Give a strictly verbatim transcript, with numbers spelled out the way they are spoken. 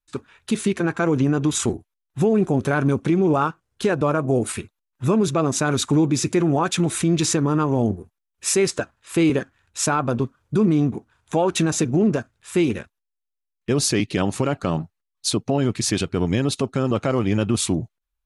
que fica na Carolina do Sul. Vou encontrar meu primo lá, que adora golfe. Vamos balançar os clubes e ter um ótimo fim de semana longo. Sexta-feira, sábado, domingo, volte na segunda-feira. Eu sei que é um furacão. Suponho que seja pelo menos tocando a Carolina do Sul.